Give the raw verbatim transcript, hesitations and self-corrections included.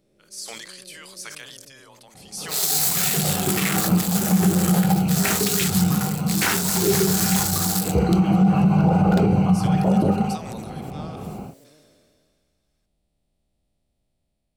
son écriture, sa qualité en tant que fiction. C'est vrai que des trucs comme ça, on en avait pas.